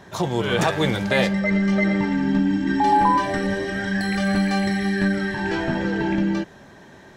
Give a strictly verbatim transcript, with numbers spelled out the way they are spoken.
커브를 네. 하고 있는데